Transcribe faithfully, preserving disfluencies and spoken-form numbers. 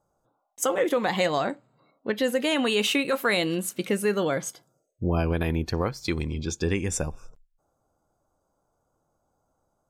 So I'm going to be talking about Halo, which is a game where you shoot your friends because they're the worst. Why would I need to roast you when you just did it yourself?